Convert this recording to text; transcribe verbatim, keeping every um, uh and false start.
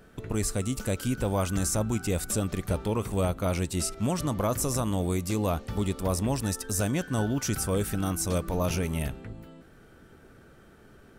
происходить какие-то важные события, в центре которых вы окажетесь. Можно браться за новые дела. Будет возможность заметно улучшить свое финансовое положение.